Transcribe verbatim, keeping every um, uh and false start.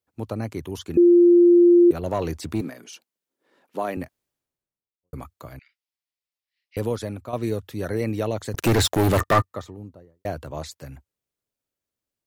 mutta näki tuskin, ja vallitsi pimeys. Vain voimakkain. Hevosen kaviot ja reen jalakset kirskuivat pakkaslunta ja jäätä vasten.